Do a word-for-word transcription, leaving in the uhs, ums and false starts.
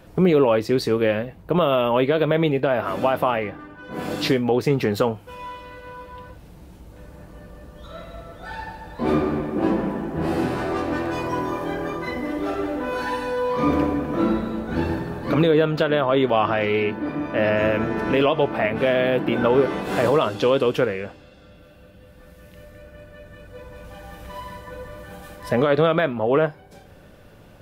咁要耐少少嘅。咁啊，我而家嘅 Mac Mini 都係行 WiFi 嘅，全無線傳送。咁呢個音質咧，可以話係誒，你攞部平嘅電腦係好難做得到出嚟嘅。成個系統有咩唔好咧？